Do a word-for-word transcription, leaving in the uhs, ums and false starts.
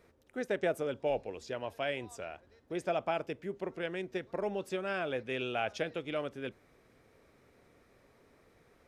Questa è Piazza del Popolo, siamo a Faenza. Questa è la parte più propriamente promozionale della cento chilometri del